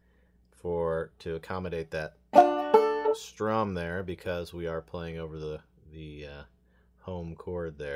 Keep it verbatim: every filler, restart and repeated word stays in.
for to accommodate that strum there, because we are playing over the the uh, home chord there.